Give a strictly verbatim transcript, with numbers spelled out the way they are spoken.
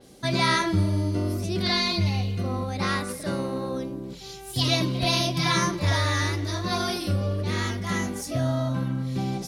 La música en el corazón, siempre cantando voy una canción.